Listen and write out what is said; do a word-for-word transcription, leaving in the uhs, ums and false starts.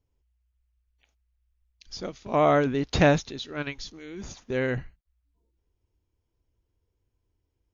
So far, the test is running smooth. There